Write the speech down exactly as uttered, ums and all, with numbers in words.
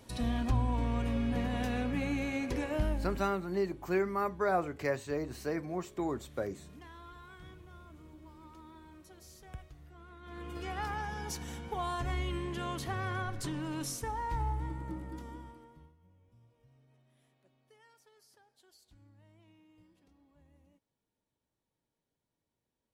Sometimes I need to clear my browser cache to save more storage space. What angels have to say. But this is such a strange